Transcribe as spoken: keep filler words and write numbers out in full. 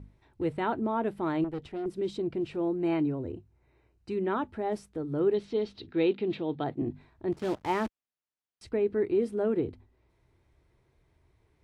without modifying the transmission control manually. Do not press the Load Assist grade control button until after the scraper is loaded.